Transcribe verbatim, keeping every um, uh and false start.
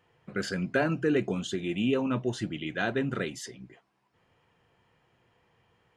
El representante le conseguiría una posibilidad en Racing.